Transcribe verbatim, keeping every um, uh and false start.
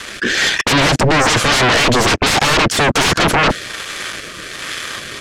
And you have to be different in the ages. Like, my attitude, because I come from a